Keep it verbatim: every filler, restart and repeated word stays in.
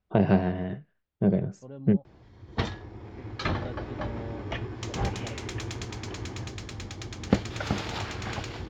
はいはいはいはい。わかります。うん。それも結構形の、なんだろう、